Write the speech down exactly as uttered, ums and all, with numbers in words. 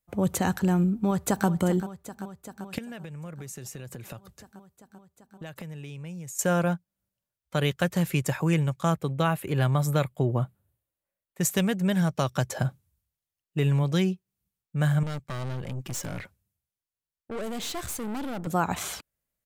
والتأقلم والتقبل. كلنا بنمر بسلسلة الفقد، لكن اللي يميز سارة طريقتها في تحويل نقاط الضعف إلى مصدر قوة تستمد منها طاقتها للمضي مهما طال الانكسار. وإذا الشخص يمر بضعف